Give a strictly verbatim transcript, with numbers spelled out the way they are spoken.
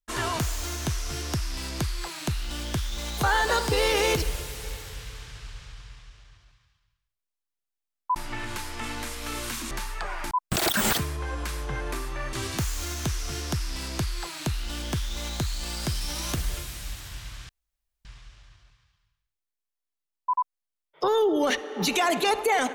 Ooh, you gotta get down.